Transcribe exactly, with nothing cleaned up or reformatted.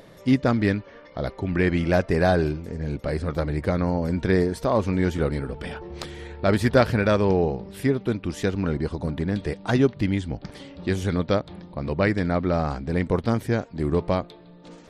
y también a la cumbre bilateral en el país norteamericano entre Estados Unidos y la Unión Europea. La visita ha generado cierto entusiasmo en el viejo continente. Hay optimismo y eso se nota cuando Biden habla de la importancia de Europa